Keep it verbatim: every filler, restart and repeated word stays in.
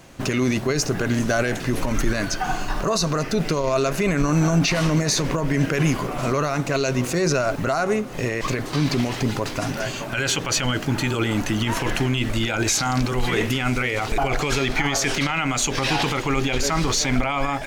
Che lui di questo per gli dare più confidenza, però soprattutto alla fine non, non ci hanno messo proprio in pericolo, allora anche alla difesa bravi e tre punti molto importanti. Adesso passiamo ai punti dolenti, gli infortuni di Alessandro e di Andrea, qualcosa di più in settimana, ma soprattutto per quello di Alessandro sembrava